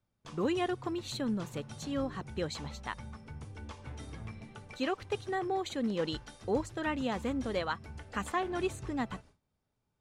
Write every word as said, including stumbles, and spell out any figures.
ロイヤルコミッションの設置を発表しました。記録的な猛暑によりオーストラリア全土では火災のリスクが高